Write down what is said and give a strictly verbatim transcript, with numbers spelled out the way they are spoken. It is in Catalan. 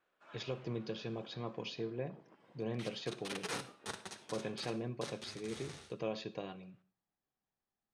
És l'optimització màxima possible d'una inversió pública; potencialment pot accedir-hi tota la ciutadania.